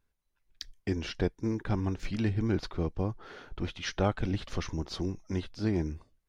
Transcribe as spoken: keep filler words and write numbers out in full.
In Städten kann man viele Himmelskörper durch die starke Lichtverschmutzung nicht sehen.